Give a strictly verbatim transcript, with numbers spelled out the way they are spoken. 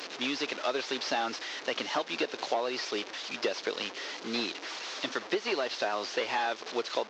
music and other sleep sounds that can help you get the quality sleep you desperately need. And for busy lifestyles, they have what's called